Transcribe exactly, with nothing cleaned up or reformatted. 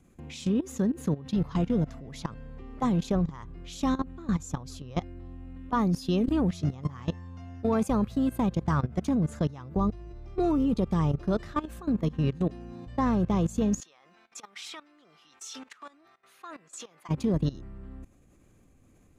石笋组这块热土上诞生了沙坝小学。办学六十年来，我像披载着党的政策阳光，沐浴着改革开放的雨露，代代先贤将生命与青春奉献在这里。